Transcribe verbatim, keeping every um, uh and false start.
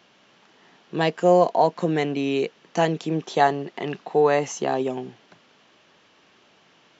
Michael Olcomendy Tan Kim Tian and Koeh Sia Yong